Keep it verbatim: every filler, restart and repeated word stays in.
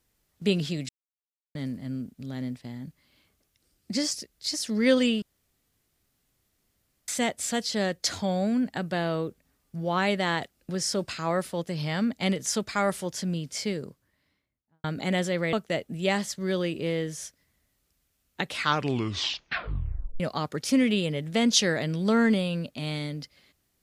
being a huge and, and Lennon fan, just just really set such a tone about why that was so powerful to him, and it's so powerful to me too. Um, and as I write a book, that yes, really is a catalyst, you know, opportunity and adventure and learning and